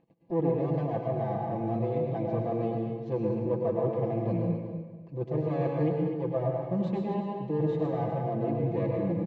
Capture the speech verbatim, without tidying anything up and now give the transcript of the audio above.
ओरैनो नाङा फाङा हमनानै लांजानानै जों लकापाव थानांदों। बुथारजायाखै एबा फंसेबो दोर साला होननानै बुंजायाखैमोन।